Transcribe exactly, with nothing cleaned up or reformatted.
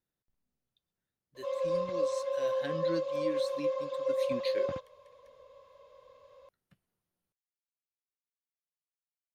The theme was A Hundred Years Leap into the Future.